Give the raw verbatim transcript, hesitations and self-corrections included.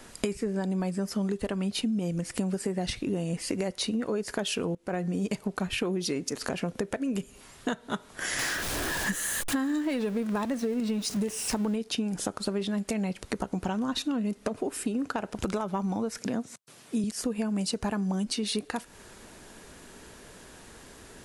Esses animais não são literalmente memes. Quem vocês acham que ganha? Esse gatinho ou esse cachorro? Pra mim é o cachorro, gente. Esse cachorro não tem pra ninguém. Ah, eu já vi várias vezes, gente, desse sabonetinho. Só que eu só vejo na internet, porque pra comprar não acho não, gente. Tão fofinho, cara, pra poder lavar a mão das crianças. E isso realmente é para amantes de café.